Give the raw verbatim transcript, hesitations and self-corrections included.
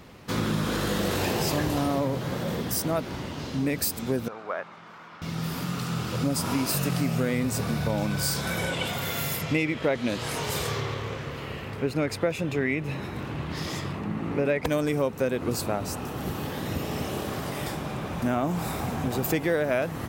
Somehow it's not mixed with the wet. It must be sticky brains and bones. Maybe pregnant. There's no expression to read, but I can only hope that it was fast. Now, there's a figure ahead.